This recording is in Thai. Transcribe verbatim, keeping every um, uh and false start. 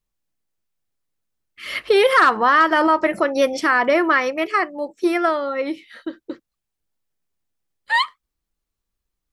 พี่ถามว่าแล้วเราเป็นคนเย็นชาด้วยไหมไม่ทันมุกพี่เลย